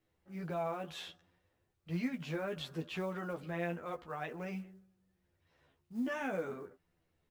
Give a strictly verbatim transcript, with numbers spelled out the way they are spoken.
You gods, do you judge the children of man uprightly? No.